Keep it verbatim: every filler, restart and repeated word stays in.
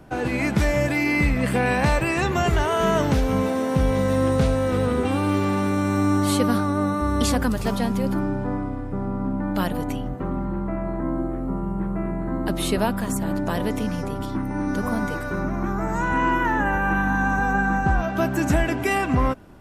तेरी खैर मनाऊं। शिवा, ईशा का मतलब जानते हो तुम? पार्वती। अब शिवा का साथ पार्वती नहीं देगी तो कौन देगा? पतझड़ के